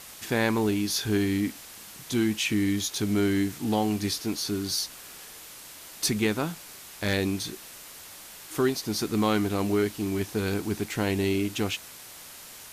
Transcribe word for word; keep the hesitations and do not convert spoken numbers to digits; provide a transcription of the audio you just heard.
families who do choose to move long distances together. And for instance, at the moment I'm working with a with a trainee, Josh